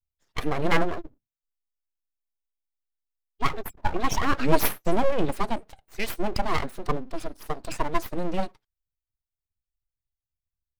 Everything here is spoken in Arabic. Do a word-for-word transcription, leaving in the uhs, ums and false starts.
احنا علينا علينا لا مش اه هي السنين اللي فاتت في سنين كده ألفين وتمنتاشر تسعتاشر السنين ديت